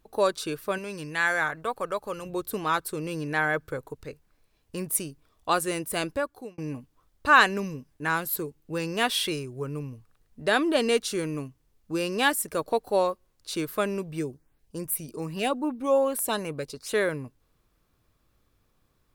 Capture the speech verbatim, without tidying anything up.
Kochifo no nyinara doko doko no botum ato no nyinara prekope. Inti ozentempe kum no pa no mu nanso wenya hwe wo no mu. Dam de nature no wenya sika kokko chifo no bio. Inti ohia bubro sane bechecher no.